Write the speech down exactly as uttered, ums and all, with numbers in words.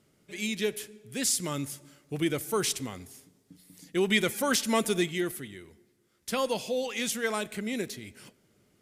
Egypt this month will be the first month. It will be the first month of the year for you. Tell the whole Israelite community,